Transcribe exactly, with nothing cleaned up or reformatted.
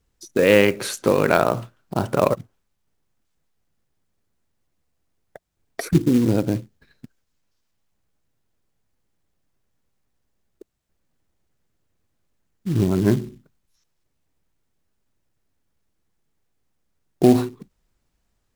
Sexto grado, hasta ahora. Fíjate. Vale. Uf,